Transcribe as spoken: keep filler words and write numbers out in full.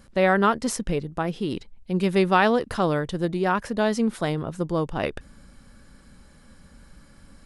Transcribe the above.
They are not dissipated by heat and give a violet color to the deoxidizing flame of the blowpipe.